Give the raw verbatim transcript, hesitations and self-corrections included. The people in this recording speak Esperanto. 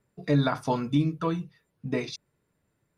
El la fondintoj de